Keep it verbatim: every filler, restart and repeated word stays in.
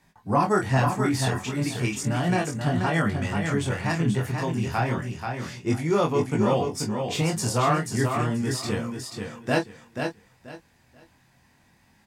Robert Half Robert research Half indicates nine out of ten hiring managers are having difficulty hiring. If you have open roles, chances are you're feeling this too. That that